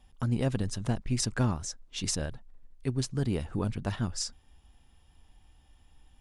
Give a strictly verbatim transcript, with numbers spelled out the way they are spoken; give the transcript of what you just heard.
"On the evidence of that piece of gauze," she said. "It was Lydia who entered the house."